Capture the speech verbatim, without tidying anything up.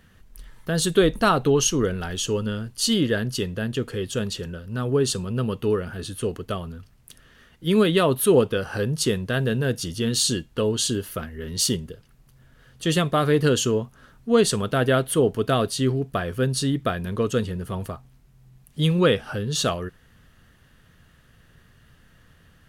但是对大多数人来说呢，既然简单就可以赚钱了，那为什么那么多人还是做不到呢？因为要做的很简单的那几件事都是反人性的。就像巴菲特说，为什么大家做不到几乎百分之一百能够赚钱的方法？因为很少人